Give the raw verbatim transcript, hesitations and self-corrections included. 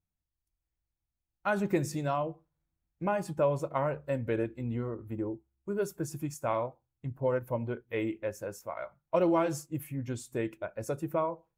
As you can see now, my subtitles are embedded in your video with a specific style imported from the A S S file. Otherwise, if you just take a S R T file,